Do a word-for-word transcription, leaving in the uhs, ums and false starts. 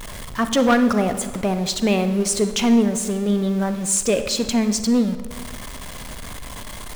After one glance at the banished man, who stood tremulously leaning on his stick, she turned to me.